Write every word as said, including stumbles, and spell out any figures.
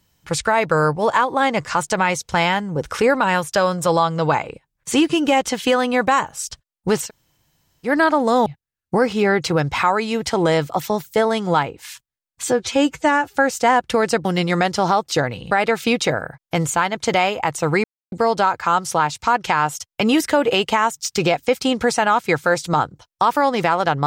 Prescriber will outline a customized plan with clear milestones along the way, so you can get to feeling your best. With You're not alone. We're here to empower you to live a fulfilling life. So take that first step towards a in your mental health journey, brighter future, and sign up today at Cerebral.com slash podcast and use code ACAST to get fifteen percent off your first month. Offer only valid on